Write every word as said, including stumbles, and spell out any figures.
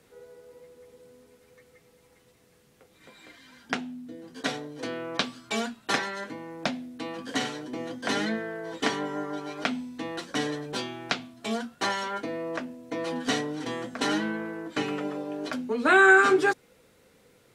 Well, I'm just